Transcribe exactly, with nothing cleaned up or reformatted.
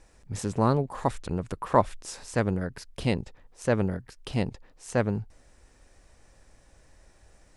Missus Lionel Crofton of the Crofts, Sevenoaks, Kent, Sevenoaks, Kent, seven